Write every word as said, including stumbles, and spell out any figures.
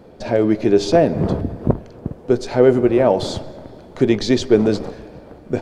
how we could ascend, but how everybody else could exist when there's